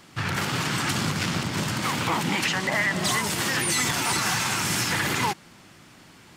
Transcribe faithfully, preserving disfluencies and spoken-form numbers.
Mission ends in